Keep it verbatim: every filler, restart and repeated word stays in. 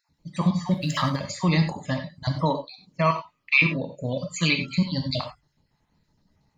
中苏民强的苏联股份能够移交给我国自力经营的